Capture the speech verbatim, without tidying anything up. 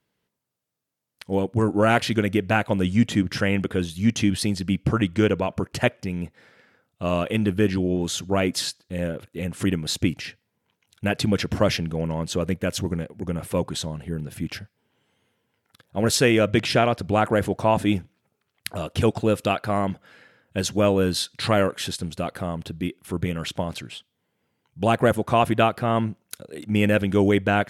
Well, we're we're actually going to get back on the YouTube train because YouTube seems to be pretty good about protecting uh, individuals' rights uh, and freedom of speech. Not too much oppression going on, so I think that's what we're gonna we're gonna focus on here in the future. I want to say a big shout out to Black Rifle Coffee, uh, Killcliff dot com, as well as Triarch Systems dot com to be for being our sponsors. Black Rifle Coffee dot com. Me and Evan go way back.